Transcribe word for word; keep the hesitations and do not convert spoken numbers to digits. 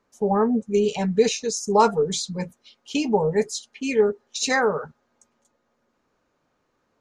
formed The Ambitious Lovers with keyboardist Peter Scherer.